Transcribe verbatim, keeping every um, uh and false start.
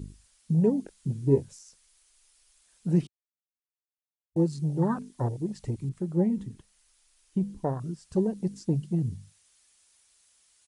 Note this. The was not always taken for granted. He paused to let it sink in.